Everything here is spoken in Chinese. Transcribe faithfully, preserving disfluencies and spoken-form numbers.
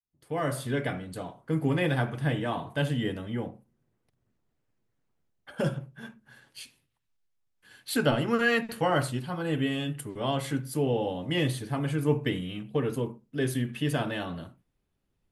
土耳其的改名照跟国内的还不太一样，但是也能用。是的，因为土耳其他们那边主要是做面食，他们是做饼或者做类似于披萨那样的。